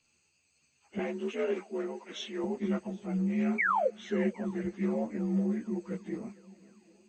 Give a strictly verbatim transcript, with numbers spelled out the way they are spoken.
La industria del juego creció y la compañía se convirtió en muy lucrativa.